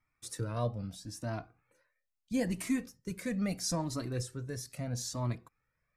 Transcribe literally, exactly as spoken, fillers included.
two albums is that, yeah, they could they could make songs like this with this kind of sonic